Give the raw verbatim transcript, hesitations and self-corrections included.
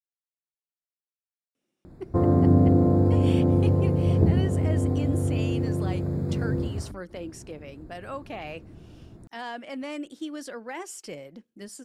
That is as insane as like turkeys for Thanksgiving, but okay. Um, and then he was arrested. This